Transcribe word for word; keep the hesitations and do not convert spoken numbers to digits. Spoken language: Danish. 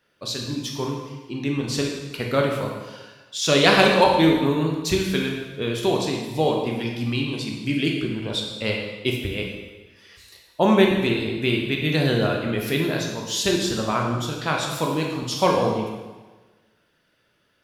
og sætte ud til kunden, end det man selv kan gøre det for. Så jeg har ikke oplevet nogen tilfælde, øh, stort set, hvor det vil give mening at sige, at vi vil ikke benytte os af F B A. Omvendt ved, ved, ved det, der hedder M F N, altså hvor du selv sætter varen ud, så er det klart, så får du mere kontrol over det.